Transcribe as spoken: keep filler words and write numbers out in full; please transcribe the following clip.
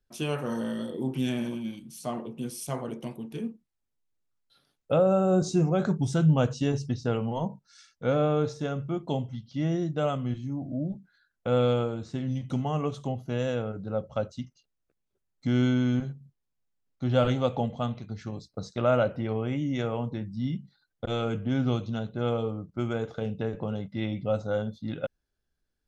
Matière, euh, ou bien, ça, ou bien ça va de ton côté? Euh, c'est vrai que pour cette matière spécialement, euh, c'est un peu compliqué dans la mesure où euh, c'est uniquement lorsqu'on fait euh, de la pratique que, que j'arrive à comprendre quelque chose. Parce que là, la théorie, euh, on te dit, euh, deux ordinateurs peuvent être interconnectés grâce à un fil